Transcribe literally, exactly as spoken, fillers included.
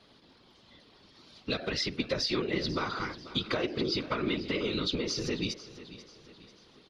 La precipitación es baja y cae principalmente en los meses de diciembre.